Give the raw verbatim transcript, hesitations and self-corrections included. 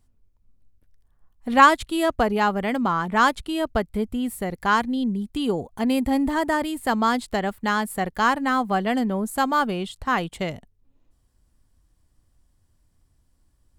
રાજકીય પર્યાવરણમાં રાજકીય પદ્ધતિ સરકારની નીતિઓ અને ધંધાદારી સમાજ તરફના સરકારના વલણનો સમાવેશ થાય છે.